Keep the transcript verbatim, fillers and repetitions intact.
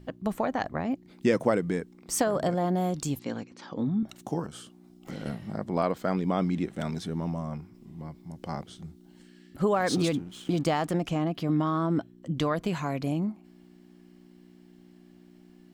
before that, right? Yeah, quite a bit. So Atlanta, do you feel like it's home? Of course. Yeah, I have a lot of family. My immediate family's here. My mom, my, my pops, and who are your your dad's a mechanic. Your mom, Dorothy Harding.